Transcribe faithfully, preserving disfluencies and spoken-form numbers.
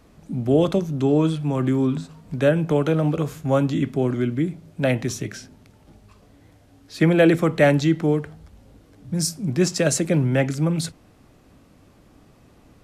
both of those modules, then total number of one G E port will be ninety-six. Similarly for ten G port, means this chassis can maximum